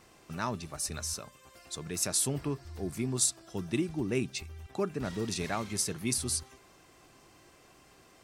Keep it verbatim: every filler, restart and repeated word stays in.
Nacional de Vacinação. Sobre esse assunto, ouvimos Rodrigo Leite, coordenador geral de serviços